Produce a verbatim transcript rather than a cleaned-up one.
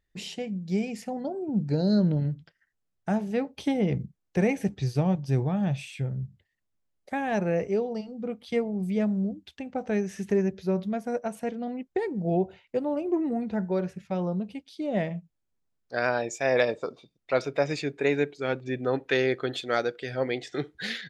Eu cheguei, se eu não me engano, a ver o quê? Três episódios, eu acho. Cara, eu lembro que eu vi há muito tempo atrás esses três episódios, mas a, a série não me pegou. Eu não lembro muito agora você falando o que que é. Ai, sério, é, só- pra você ter assistido três episódios e não ter continuado, é porque realmente não,